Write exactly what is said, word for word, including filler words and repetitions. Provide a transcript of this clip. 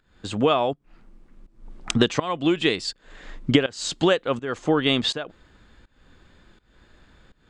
as well. The Toronto Blue Jays get a split of their four-game set.